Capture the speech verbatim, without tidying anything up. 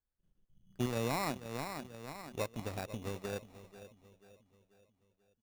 We are on. Welcome to Happy Go Good.